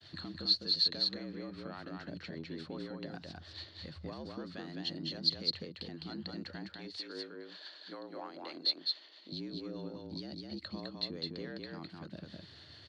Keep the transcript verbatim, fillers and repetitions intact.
encompass the discovery of your fraud and treachery before your death. If wealth, revenge, and just hatred can hunt and track you through your windings, you will yet be called to a dear account for this.